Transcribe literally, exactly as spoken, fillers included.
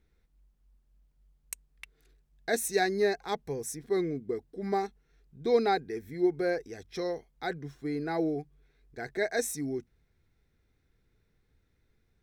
Esia nye apel si ƒe ŋugbe kuma do na ɖeviwo be yeatsɔ aɖu ƒui na wo, gake esi wò